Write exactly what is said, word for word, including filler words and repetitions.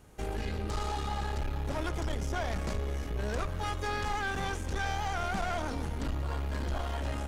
Come on, look at me, say, look what the Lord has done. Look what the Lord has